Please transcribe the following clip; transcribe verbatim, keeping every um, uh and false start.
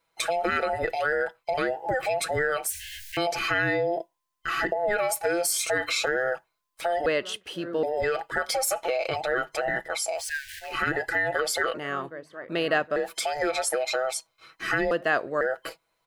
Tweeting Hitler, late working towards the time use this structure for which people would participate in direct democracy. We had a Congress right now made up of two legislatures. How would that work?